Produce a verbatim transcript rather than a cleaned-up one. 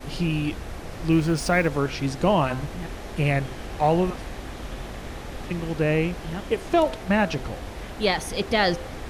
he loses sight of her. She's gone. Yep. And all of the single day, yep. It felt magical. Yes, it does.